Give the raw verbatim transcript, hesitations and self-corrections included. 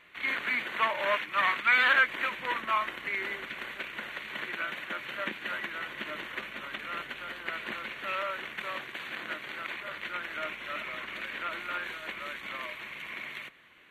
Gewichte Ordner, Märkte von Nanti.